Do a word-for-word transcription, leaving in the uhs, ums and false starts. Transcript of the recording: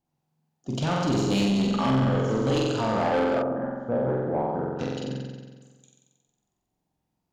The county is named in honor of the late Colorado Governor Frederick Walker Pitkin.